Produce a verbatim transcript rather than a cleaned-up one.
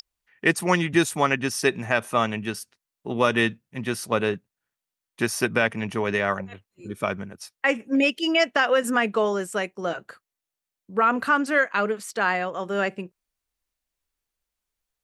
It's when you just want to just sit and have fun and just let it and just let it just sit back and enjoy the hour and thirty-five minutes. I making it that was my goal is like, look, rom-coms are out of style, although I think